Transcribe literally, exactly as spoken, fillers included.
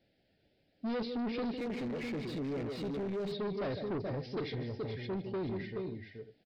耶稣升天指的是纪念基督耶稣在素材四十日后升天一事。